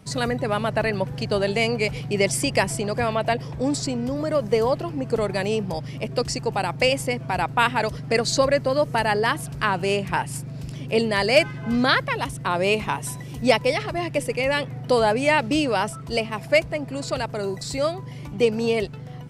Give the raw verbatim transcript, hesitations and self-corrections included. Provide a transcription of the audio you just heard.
Solamente va a matar el mosquito del dengue y del Zika, sino que va a matar un sinnúmero de otros microorganismos. Es tóxico para peces, para pájaros, pero sobre todo para las abejas. El Nalet mata a las abejas y aquellas abejas que se quedan todavía vivas les afecta incluso la producción de miel.